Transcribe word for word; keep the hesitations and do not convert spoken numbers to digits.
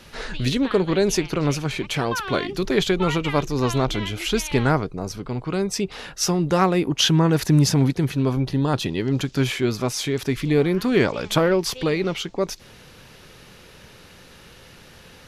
Widzimy konkurencję, która nazywa się Child's Play. Tutaj jeszcze jedną rzecz warto zaznaczyć, że wszystkie nawet nazwy konkurencji są dalej utrzymane w tym niesamowitym filmowym klimacie. Nie wiem, czy ktoś z was się w tej chwili orientuje, ale Child's Play na przykład